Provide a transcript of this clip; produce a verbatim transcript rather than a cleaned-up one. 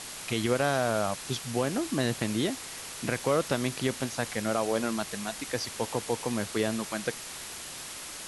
que yo era pues bueno, me defendía. Recuerdo también que yo pensaba que no era bueno en matemáticas y poco a poco me fui dando cuenta